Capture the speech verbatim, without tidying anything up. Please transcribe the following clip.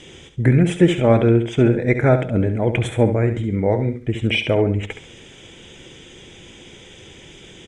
Genüsslich radelte Eckhart an den Autos vorbei, die im morgendlichen Stau nicht